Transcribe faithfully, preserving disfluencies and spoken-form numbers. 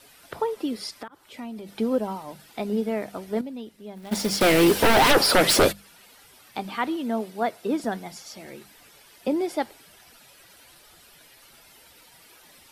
point do you stop trying to do it all and either eliminate the unnecessary or outsource it? And how do you know what is unnecessary? In this episode,